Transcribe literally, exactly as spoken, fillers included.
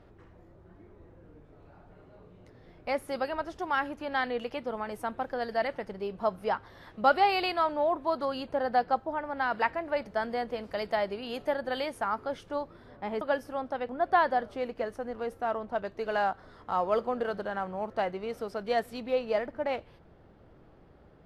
S ಈ ಬಗ್ಗೆ ಮತ್ತಷ್ಟು ಮಾಹಿತಿಯನ್ನ ನೀಡಲಿಕ್ಕೆ ದೂರವಾಣಿ ಸಂಪರ್ಕದಲ್ಲಿದ್ದಾರೆ ಪ್ರತಿನಿಧಿ ಭವ್ಯ. ಭವ್ಯ ಹೇಳಿ, ನಾವು ನೋಡಬಹುದು ಈ ತರದ ಕಪ್ಪು ಹಣವನ್ನ ಬ್ಲಾಕ್ ಅಂಡ್ ವೈಟ್ ದಂಧೆ ಅಂತ ಏನ್ ಕಲಿತಾ ಇದೀವಿ, ಈ ತರದ್ರಲ್ಲಿ ಸಾಕಷ್ಟು ಹೆಸರು ಗಳಿಸಿರುವಂತಹ ಉನ್ನತ ದರ್ಜೆಯಲ್ಲಿ ಕೆಲಸ ನಿರ್ವಹಿಸ್ತಾ ಇರುವಂತಹ ವ್ಯಕ್ತಿಗಳ ಒಳಗೊಂಡಿರೋದನ್ನ ನಾವು ನೋಡ್ತಾ ಇದೀವಿ. ಸೊ ಸದ್ಯ ಸಿಬಿಐ ಎರಡ್ ಕಡೆ